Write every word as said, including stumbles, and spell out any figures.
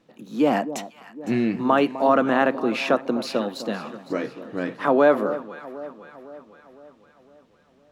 yet mm. might automatically shut themselves down. Right, right. However,